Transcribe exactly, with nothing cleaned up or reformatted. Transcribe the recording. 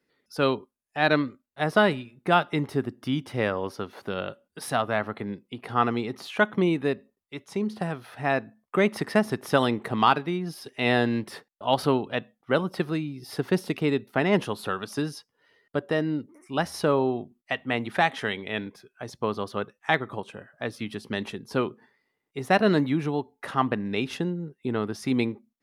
So, Adam, as I got into the details of the South African economy, it struck me that it seems to have had great success at selling commodities and also at relatively sophisticated financial services, but then less so at manufacturing and I suppose also at agriculture, as you just mentioned. So, is that an unusual combination? You know, the seeming